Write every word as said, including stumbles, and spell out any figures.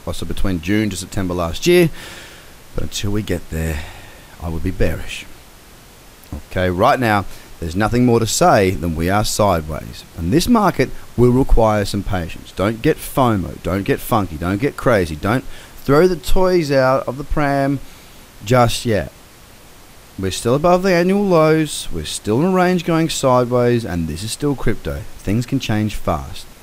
Also between June to September last year, but until we get there, I would be bearish. Okay, right now, there's nothing more to say than we are sideways. And this market will require some patience. Don't get FOMO, don't get funky, don't get crazy, don't throw the toys out of the pram just yet. We're still above the annual lows, we're still in a range going sideways, and this is still crypto. Things can change fast.